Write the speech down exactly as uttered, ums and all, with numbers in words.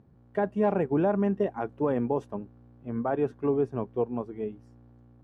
Katia regularmente actúa en Boston, en varios clubes nocturnos gays.